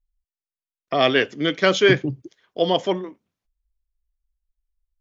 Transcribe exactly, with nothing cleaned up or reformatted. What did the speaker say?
Härligt. Nu kanske, om man får